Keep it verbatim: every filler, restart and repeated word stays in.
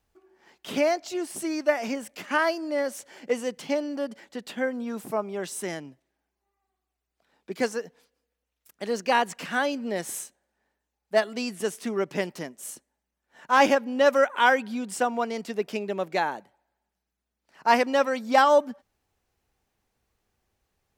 Can't you see that his kindness is intended to turn you from your sin? Because it, it is God's kindness that leads us to repentance. I have never argued someone into the kingdom of God. I have never yelled